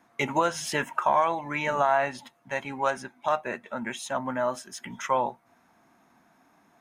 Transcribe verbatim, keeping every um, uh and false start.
It was as if Carl realized that he was a puppet under someone else's control.